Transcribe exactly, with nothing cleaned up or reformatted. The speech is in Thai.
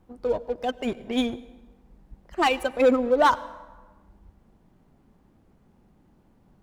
ตัวปกติดีใครจะไปรู้ล่ะ